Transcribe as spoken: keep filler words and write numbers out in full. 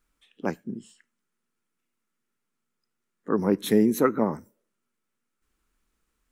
like me. For my chains are gone.